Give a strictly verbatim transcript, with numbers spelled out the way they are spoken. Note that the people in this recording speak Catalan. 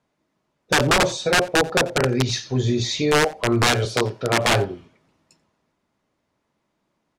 Demostra poca predisposició envers el treball.